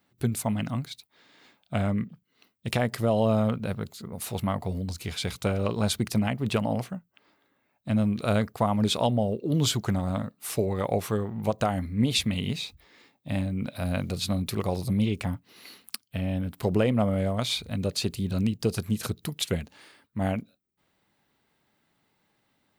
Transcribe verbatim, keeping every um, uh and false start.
punt van mijn angst. Um, ik kijk wel, uh, dat heb ik volgens mij ook al honderd keer gezegd, uh, Last Week Tonight met John Oliver. En dan uh, kwamen dus allemaal onderzoeken naar voren over wat daar mis mee is. En uh, dat is dan natuurlijk altijd Amerika. En het probleem daarmee was, en dat zit hier dan niet, dat het niet getoetst werd. Maar